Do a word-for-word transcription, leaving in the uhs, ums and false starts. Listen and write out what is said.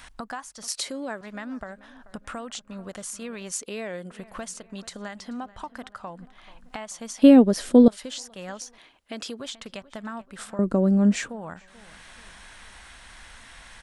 Augustus, too, I remember, approached me with a serious air and requested me to lend him a pocket comb, as his hair was full of fish scales, and he wished to get them out before going on shore.